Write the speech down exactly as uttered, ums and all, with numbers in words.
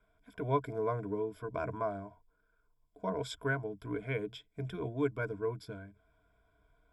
After walking along the road for about a mile, Quarles scrambled through a hedge into a wood by the roadside.